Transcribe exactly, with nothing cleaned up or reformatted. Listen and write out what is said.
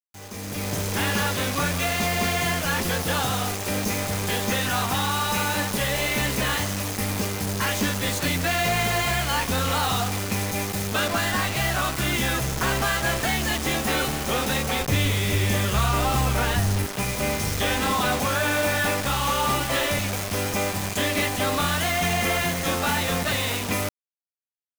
And I've been working like a dog. It's been a hard day and night. I should be sleeping like a log. But when I get home to you, I find the things that you do will make me feel alright. You know I work all day to get your money to buy your things.